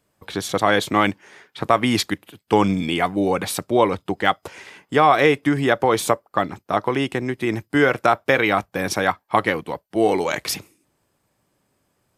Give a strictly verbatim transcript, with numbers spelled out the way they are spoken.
saisi noin sata viisikymmentä tonnia vuodessa puoluetukea. Ja ei tyhjä poissa, kannattaako Liike Nytin pyörtää periaatteensa ja hakeutua puolueeksi?